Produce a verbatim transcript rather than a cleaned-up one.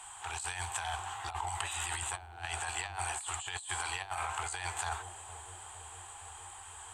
rappresenta la competitività italiana, il successo italiano, rappresenta